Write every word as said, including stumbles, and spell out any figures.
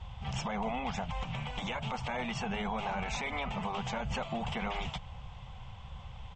свайго мужа, як паставіліся да ягонага рашэння вылучацца ў кіраўнікі.